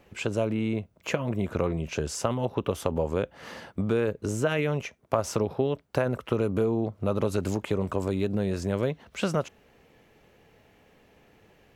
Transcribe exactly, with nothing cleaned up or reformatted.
wyprzedzali ciągnik rolniczy, samochód osobowy, by zająć pas ruchu, ten, który był na drodze dwukierunkowej jednojezdniowej, przeznaczony